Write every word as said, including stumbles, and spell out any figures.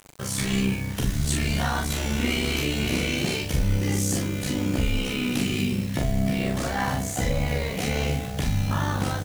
Sweet, sweetheart to me. Listen to me. Hear what I say.